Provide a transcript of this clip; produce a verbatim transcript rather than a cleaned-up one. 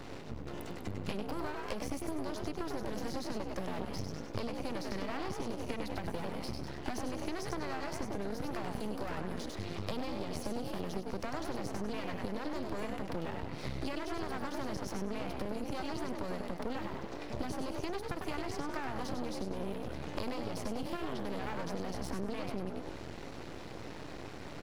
En Cuba existen dos tipos de procesos electorales: elecciones generales y elecciones parciales. Las elecciones generales se producen cada cinco años. En ellas se eligen los diputados de la Asamblea Nacional del Poder Popular y a los delegados de las asambleas provinciales del Poder Popular. Las elecciones parciales son cada dos años y medio. En ellas se eligen los delegados de las asambleas municipales